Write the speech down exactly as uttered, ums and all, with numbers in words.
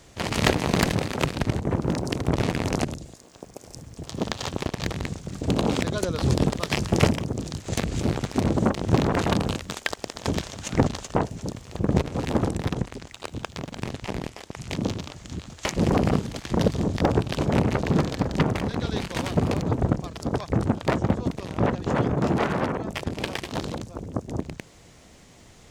Pega della sotto, basta.